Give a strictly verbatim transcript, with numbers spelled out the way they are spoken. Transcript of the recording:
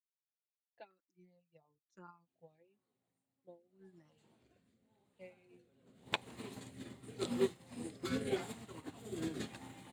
隔夜油炸鬼冇離棄